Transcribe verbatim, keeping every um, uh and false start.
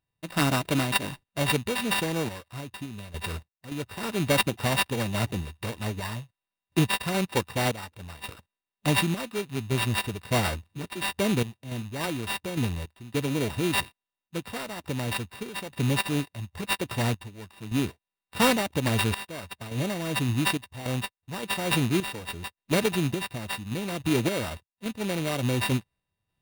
Cloud Optimizer. As a business owner or I T manager, are your cloud investment costs going up and you don't know why? It's time for Cloud Optimizer. As you migrate your business to the cloud, what you're spending and why you're spending it can get a little hazy. But Cloud Optimizer clears up the mystery and puts the cloud to work for you. Cloud Optimizer starts by analyzing usage patterns, right-sizing resources, leveraging discounts you may not be aware of, implementing automation,